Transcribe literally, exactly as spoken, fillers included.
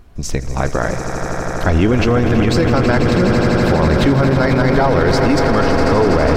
Music library. Are you enjoying the music on Magnitude? For only two hundred ninety-nine dollars, these commercials go away.